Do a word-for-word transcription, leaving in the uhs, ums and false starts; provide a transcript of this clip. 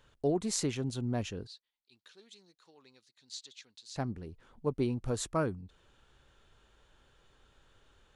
All decisions and measures, including the calling of the Constituent Assembly, were being postponed.